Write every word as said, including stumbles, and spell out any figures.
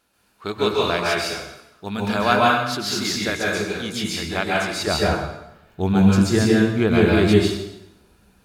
回过头来想，我们台湾是不是也在这个疫情的压力之下，我们之间越来越